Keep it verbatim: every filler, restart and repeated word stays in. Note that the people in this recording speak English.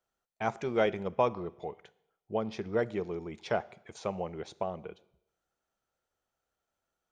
After writing a bug report, one should regularly check if someone responded.